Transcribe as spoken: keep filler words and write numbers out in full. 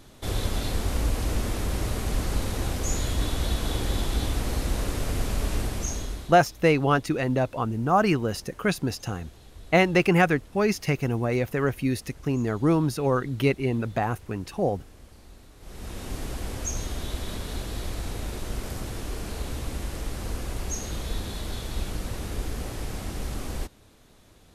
lest they want to end up on the naughty list at Christmas time. And they can have their toys taken away if they refuse to clean their rooms or get in the bath when told.